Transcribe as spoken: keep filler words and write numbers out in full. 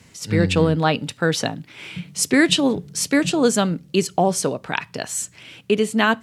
spiritual, mm-hmm. enlightened person. Spiritual spiritualism is also a practice. It is not